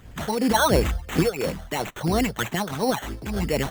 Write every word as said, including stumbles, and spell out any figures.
forty dollars, period. That's twenty percent lower. You get a